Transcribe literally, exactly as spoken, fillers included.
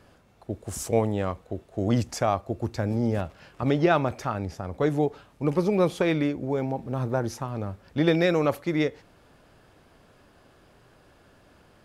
kukufonya, kukuita, kukutania. Amejaa matani sana. Kwa hivyo unapozungumza Kiswahili uwe na hadhari sana. Lile neno unafikiri